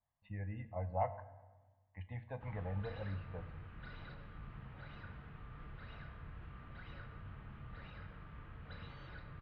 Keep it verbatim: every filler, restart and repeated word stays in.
Thierry Alsac gestifteten Gelände errichtet.